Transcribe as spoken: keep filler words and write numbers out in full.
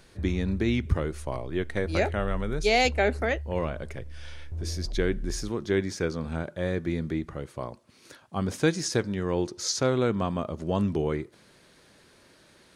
B and B profile. You okay if yep. I carry on with this? Yeah, go for it. All right, okay. This is Jo- This is what Jodie says on her Airbnb profile. I'm a thirty-seven-year-old solo mama of one boy.